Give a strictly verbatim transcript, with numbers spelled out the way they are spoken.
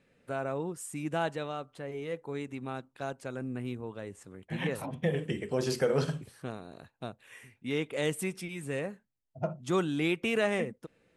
बता रहा हूँ, सीधा जवाब चाहिए, कोई दिमाग का चलन नहीं होगा इसमें, ठीक है। ठीक है, कोशिश करो। हाँ हाँ। ये एक ऐसी चीज है जो लेटी रहे तो